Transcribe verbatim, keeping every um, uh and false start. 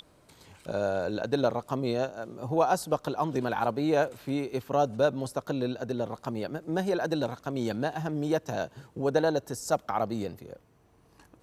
الأدلة الرقمية، هو أسبق الأنظمة العربية في إفراد باب مستقل للأدلة الرقمية. ما هي الأدلة الرقمية؟ ما أهميتها ودلالة السبق عربيا فيها؟